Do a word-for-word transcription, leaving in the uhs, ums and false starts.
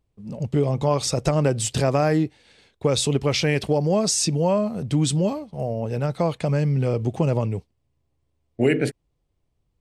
on peut encore s'attendre à du travail quoi, sur les prochains trois mois, six mois, douze mois. On, il y en a encore quand même là, beaucoup en avant de nous. Oui, parce